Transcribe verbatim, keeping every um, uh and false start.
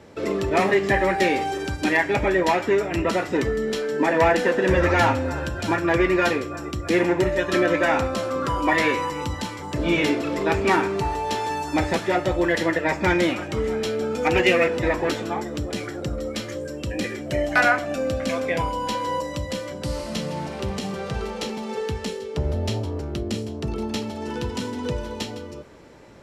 వ్యవహరించినటువంటి మరి Edlapalli Vasu and brothers మరి వారి చేతుల మీదుగా మరి నవీన్ గారు వీరి ముగ్గురు చేతుల మీదుగా మరి ఈ రత్న మరి సబ్జాలతో కూడినటువంటి రత్నాన్ని అందజేయవలసిందిగా కోరుతున్నాం. ఓకే